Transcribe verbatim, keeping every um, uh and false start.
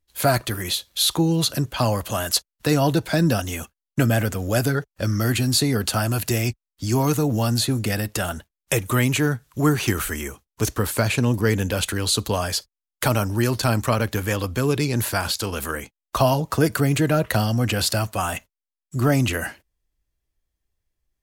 Factories, schools, and power plants, they all depend on you. No matter the weather, emergency, or time of day, you're the ones who get it done. At Grainger, we're here for you with professional-grade industrial supplies. Count on real-time product availability and fast delivery. Call, click Grainger dot com, or just stop by. Grainger,